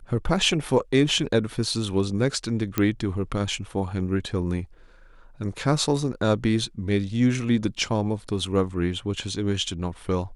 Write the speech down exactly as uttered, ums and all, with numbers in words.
Her passion for ancient edifices was next in degree to her passion for Henry Tilney, and castles and abbeys made usually the charm of those reveries which his image did not fill.